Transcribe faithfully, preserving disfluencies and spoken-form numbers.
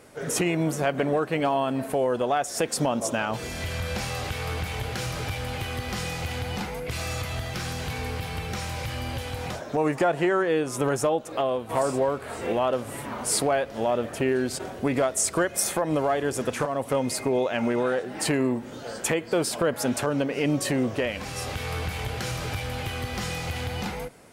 Teams have been working on for the last six months now. What we've got here is the result of hard work, a lot of sweat, a lot of tears. We got scripts from the writers at the Toronto Film School, and we were to take those scripts and turn them into games.